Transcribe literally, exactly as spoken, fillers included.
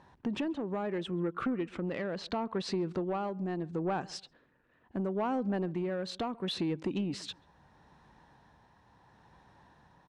The gentle riders were recruited from the aristocracy of the wild men of the West, and the wild men of the aristocracy of the East.